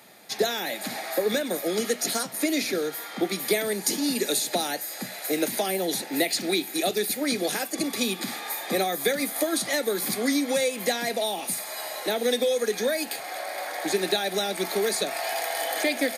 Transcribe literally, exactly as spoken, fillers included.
dive. But remember, only the top finisher will be guaranteed a spot in the finals next week. The other three will have to compete in our very first ever three-way dive off. Now we're going to go over to Drake, who's in the dive lounge with Carissa. Drake, you're